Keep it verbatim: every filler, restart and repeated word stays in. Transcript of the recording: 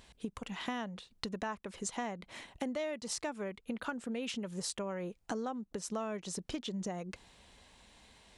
He put a hand to the back of his head, and there discovered, in confirmation of the story, a lump as large as a pigeon's egg.